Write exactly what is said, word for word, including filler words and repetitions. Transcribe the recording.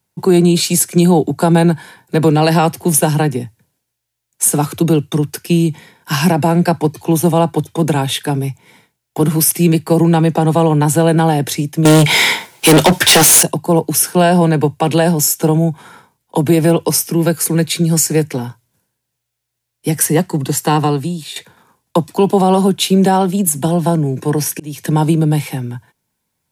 spokojenější s knihou u kamen nebo na lehátku v zahradě. Svah tu byl prudký a hrabánka podkluzovala pod podrážkami. Pod hustými korunami panovalo nazelenalé přítmí, jen občas se okolo uschlého nebo padlého stromu objevil ostrůvek slunečního světla. Jak se Jakub dostával výš, obklopovalo ho čím dál víc balvanů porostlých tmavým mechem.